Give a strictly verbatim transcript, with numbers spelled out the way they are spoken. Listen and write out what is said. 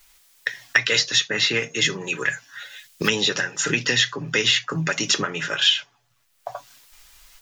Aquesta espècie és omnívora: menja tant fruites com peix com petits mamífers.